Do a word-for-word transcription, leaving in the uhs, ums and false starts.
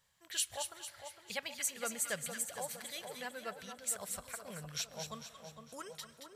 gesprochen. Ich habe mich ein bisschen über Mister Beast aufgeregt und wir haben über Babys auf Verpackungen gesprochen. Und